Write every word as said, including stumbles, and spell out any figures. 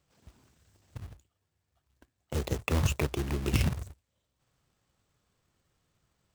Это то, что ты любишь.